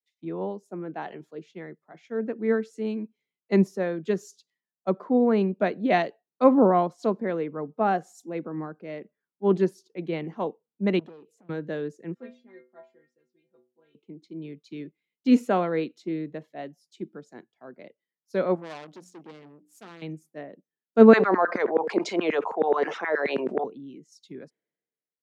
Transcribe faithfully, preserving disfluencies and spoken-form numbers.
fuel some of that inflationary pressure that we are seeing. And so just a cooling, but yet overall still fairly robust labor market will just, again, help mitigate some of those inflationary pressures as we hopefully continue to decelerate to the Fed's two percent target. So overall, just again, signs that the labor market will continue to cool and hiring will ease to a